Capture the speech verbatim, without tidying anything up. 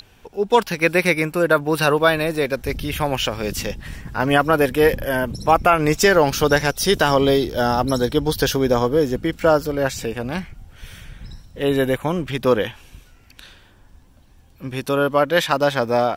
উপর থেকে দেখে কিন্তু এটা বোঝার উপায় নেই যে এটাতে কি সমস্যা হয়েছে। আমি আপনাদেরকে পাতার নিচের অংশ দেখাচ্ছি, তাহলেই আপনাদেরকে বুঝতে সুবিধা হবে। এই যে পিঁপড়া চলে আসছে এখানে, এই যে দেখুন ভিতরে ভিতরের পার্টে সাদা সাদা